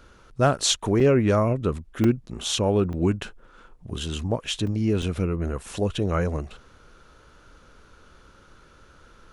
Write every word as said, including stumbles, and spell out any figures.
That square yard of good and solid wood was as much to me as if it had been a floating island.